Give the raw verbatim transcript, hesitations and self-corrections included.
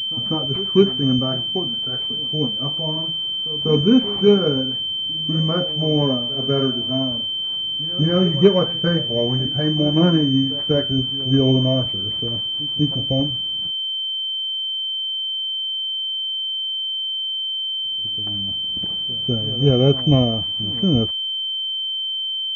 So it's not just twisting them back and forth, it's actually pulling up on them. So this should be much more uh, a better design. You know, you get what you pay for. When you pay more money, you expect it to be a little nicer. So, equal fun. So, yeah, that's my...